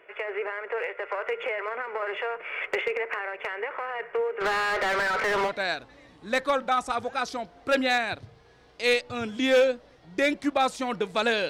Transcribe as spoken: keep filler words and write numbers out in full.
مرکزی و همینطور ارتفاعات کرمان هم بارش‌ها به شکل پراکنده خواهد بود و در مناطق l'école dans sa vocation première est un lieu d'incubation de valeurs.